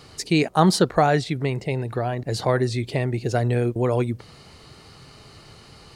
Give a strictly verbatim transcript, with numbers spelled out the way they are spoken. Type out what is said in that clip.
It's key. I'm surprised you've maintained the grind as hard as you can because I know what all you